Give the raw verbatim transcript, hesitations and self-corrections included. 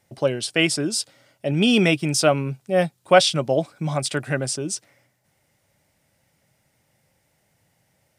players' faces, and me making some, eh, questionable monster grimaces.